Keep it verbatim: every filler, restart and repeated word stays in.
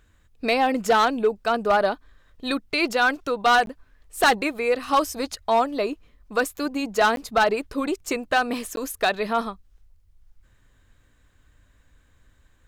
ਮੈਂ ਅਣਜਾਣ ਲੋਕਾਂ ਦੁਆਰਾ ਲੁੱਟੇ ਜਾਣ ਤੋਂ ਬਾਅਦ ਸਾਡੇ ਵੇਅਰਹਾਊਸ ਵਿੱਚ ਆਉਣ ਵਾਲੀ ਵਸਤੂ ਦੀ ਜਾਂਚ ਬਾਰੇ ਥੋੜ੍ਹੀ ਚਿੰਤਾ ਮਹਿਸੂਸ ਕਰ ਰਿਹਾ ਹਾਂ।